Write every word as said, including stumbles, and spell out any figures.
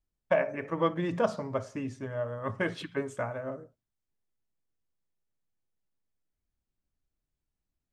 Eh, le probabilità sono bassissime, a poterci pensare. Vabbè.